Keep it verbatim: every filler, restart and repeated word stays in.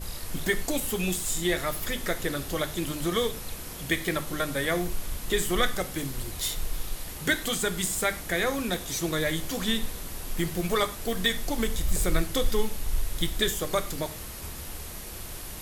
bekoso musiera Afrika kena ntola kinzonzolo bekena kulanda yau kezola kapemiki beto zabisa kayau na kizunga ya Ituri pimpumbola kode kome kitisa na ntoto kiteswa batu